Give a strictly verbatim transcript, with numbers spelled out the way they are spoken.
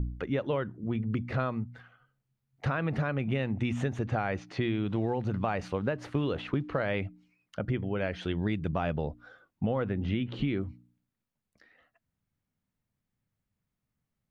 But yet, Lord, we become time and time again desensitized to the world's advice. Lord, that's foolish. We pray that people would actually read the Bible more than G Q